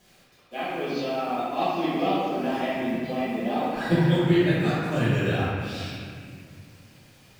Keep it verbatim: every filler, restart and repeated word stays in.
That was uh, awfully well for not having planned it out. We had not planned it out.